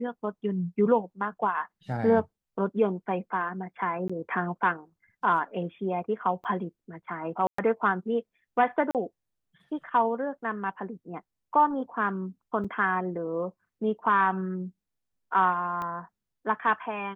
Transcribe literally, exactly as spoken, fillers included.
เลือกรถยนต์ยุโรปมากกว่าเลือกรถยนต์ไฟฟ้ามาใช้หรือทางฝั่งเอ่อเอเชียที่เขาผลิตมาใช้เพราะว่าด้วยความที่วัสดุที่เขาเลือกนำมาผลิตเนี่ยก็มีความทนทานหรือมีความเอ่อราคาแพง